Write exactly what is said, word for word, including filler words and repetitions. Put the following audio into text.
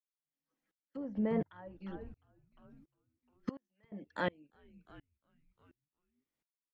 Whose men are you? Whose men are you?